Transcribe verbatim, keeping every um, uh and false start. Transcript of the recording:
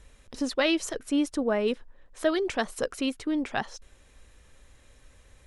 But as wave succeeds to wave, so interest succeeds to interest.